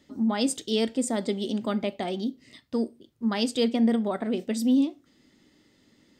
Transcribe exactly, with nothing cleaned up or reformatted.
moist air के साथ जब ये इन कांटेक्ट आएगी तो मॉइस्ट एयर के अंदर वाटर वेपर्स भी हैं